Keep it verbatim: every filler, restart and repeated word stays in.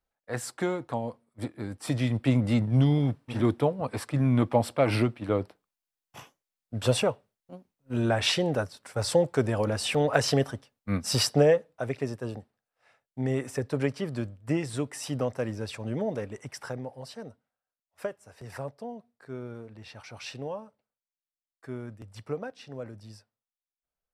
Est-ce que quand Xi Jinping dit « nous pilotons », est-ce qu'il ne pense pas « je pilote » ? Bien sûr. La Chine n'a de toute façon que des relations asymétriques, mm. si ce n'est avec les États-Unis. Mais cet objectif de désoccidentalisation du monde, elle est extrêmement ancienne. En fait, ça fait vingt ans que les chercheurs chinois, que des diplomates chinois le disent.